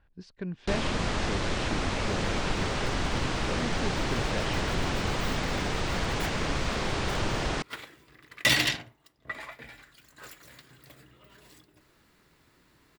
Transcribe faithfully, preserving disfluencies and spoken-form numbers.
This confession says that she was born in Egypt. What is this confession?